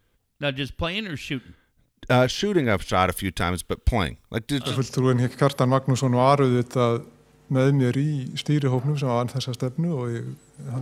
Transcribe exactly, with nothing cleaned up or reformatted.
Now, just playing or shooting? Uh, shooting I've shot a few times, but playing. Like, did... Fulltrúin hér Kjartan Magnússon var auðvitað með mér í stýrihópnum sem var þessa stefnu og ég